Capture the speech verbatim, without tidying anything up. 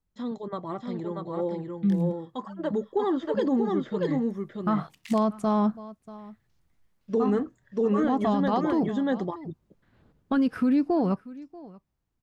tan거나 마라탕 이런 거. 음. 아, 근데 먹고 나면 속이 너무 불편해. 아, 맞아. 너는? 너는? 맞아, 요즘에도, 나도. 요즘에도 많이. 아니, 그리고,